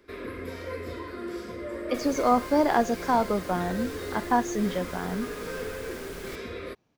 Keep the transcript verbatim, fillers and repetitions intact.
It was offered as a cargo van, a passenger van.